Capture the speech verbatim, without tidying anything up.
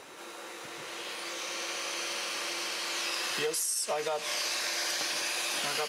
Yes, I got I got